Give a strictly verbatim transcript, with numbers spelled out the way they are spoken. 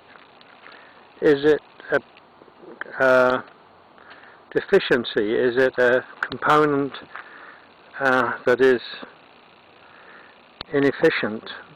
Is it a uh, deficiency? Is it a component uh, that is inefficient?